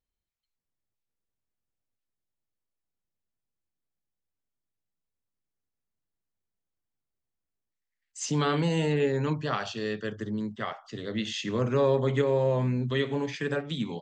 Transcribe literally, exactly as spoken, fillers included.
Sì, ma a me non piace perdermi in chiacchiere, capisci? Vorrò- voglio, voglio conoscere dal vivo.